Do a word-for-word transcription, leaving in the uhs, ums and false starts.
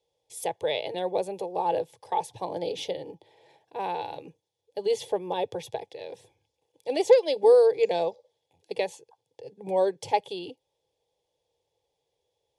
separate, and there wasn't a lot of cross-pollination, um, at least from my perspective. And they certainly were, you know, I guess, more techie